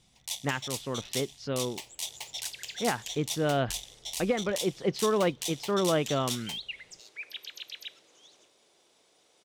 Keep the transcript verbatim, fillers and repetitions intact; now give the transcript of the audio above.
natural sort of fit. So yeah, it's uh again, but it's it's sort of like it's sort of like um